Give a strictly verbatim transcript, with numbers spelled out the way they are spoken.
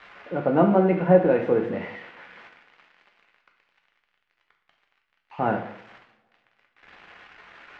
なんか何万年か早くなりそうですね。はい。